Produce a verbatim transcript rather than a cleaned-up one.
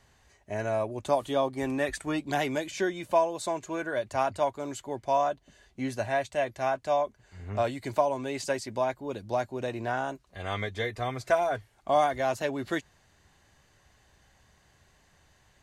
And uh, we'll talk to y'all again next week. Hey, make sure you follow us on Twitter at Tide Talk underscore pod. Use the hashtag Tide Talk. Mm-hmm. Uh, you can follow me, Stacey Blackwood, at Blackwood eighty-nine. And I'm at J Thomas Tide. All right, guys. Hey, we appreciate